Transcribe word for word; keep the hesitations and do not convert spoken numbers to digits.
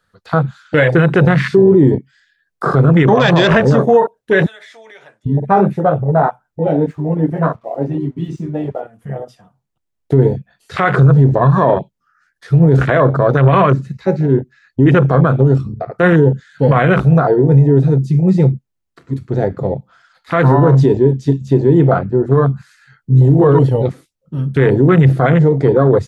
他对，但但他失误率可能比我感觉他几乎对他的失误率很低，他的直板投打我感觉成功率非常高，而且有逼性那一板非常强。对，他可能比王浩成功率还要高，但王浩他是由于他板板都是横打，但是马云的横打有一个问题就是他的进攻性不不太高，他只不过解决、啊、解解决一板，就是说你如果嗯对，如果你反手给到我